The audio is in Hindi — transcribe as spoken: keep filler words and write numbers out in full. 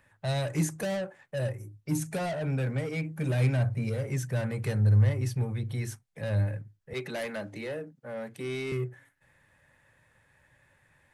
अ, इसका अ, इसका अंदर में एक लाइन आती है, इस गाने के अंदर में, इस मूवी की इस अ, एक लाइन आती है अ, कि